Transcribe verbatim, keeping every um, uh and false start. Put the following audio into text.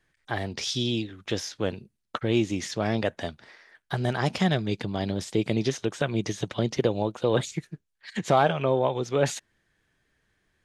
and he just went crazy swearing at them. And then I kind of make a minor mistake and he just looks at me disappointed and walks away. So I don't know what was worse.